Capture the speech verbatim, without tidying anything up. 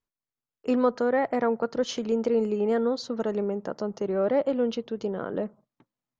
Il motore era un quattro cilindri in linea non sovralimentato anteriore e longitudinale.